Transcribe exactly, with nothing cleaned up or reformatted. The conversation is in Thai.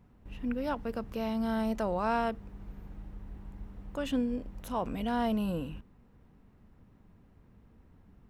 ฉันก็อยากไปกับแกไงแต่ว่าก็ฉันสอบไม่ได้นี่